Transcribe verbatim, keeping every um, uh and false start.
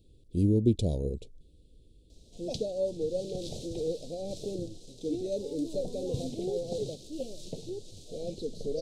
he will be tolerant.